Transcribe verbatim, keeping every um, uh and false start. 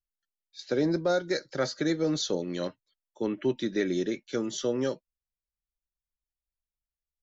Strindberg trascrive un sogno, con tutti i deliri che un sogno